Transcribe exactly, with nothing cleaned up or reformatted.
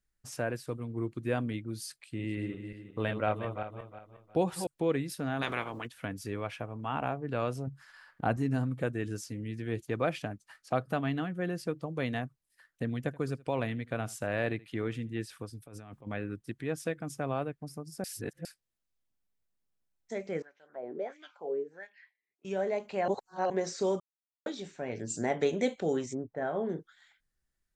série sobre um grupo de amigos que lembrava, por, por isso, né, lembrava muito Friends. Eu achava maravilhosa a dinâmica deles, assim, me divertia bastante. Só que também não envelheceu tão bem, né? Tem muita coisa polêmica na série que hoje em dia, se fossem fazer uma comédia do tipo, ia ser cancelada com toda certeza. Certeza também, a mesma coisa. E olha que ela começou depois de Friends, né? Bem depois. Então,